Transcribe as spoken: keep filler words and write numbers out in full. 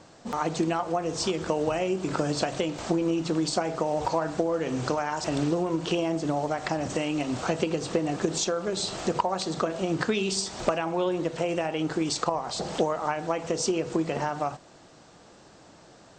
I do not want to see it go away because I think we need to recycle cardboard and glass and aluminum cans and all that kind of thing, and I think it's been a good service. The cost is going to increase, but I'm willing to pay that increased cost, or I'd like to see if we could have a